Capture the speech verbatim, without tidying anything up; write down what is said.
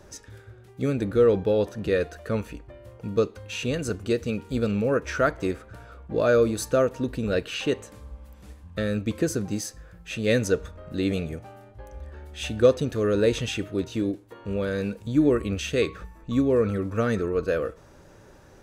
You and the girl both get comfy, but she ends up getting even more attractive while you start looking like shit. And because of this, she ends up leaving you. She got into a relationship with you when you were in shape, you were on your grind or whatever.